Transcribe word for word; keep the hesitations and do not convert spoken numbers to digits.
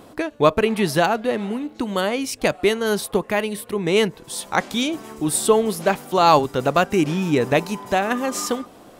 O aprendizado é muito mais que apenas tocar instrumentos. Aqui, os sons da flauta, da bateria, da guitarra são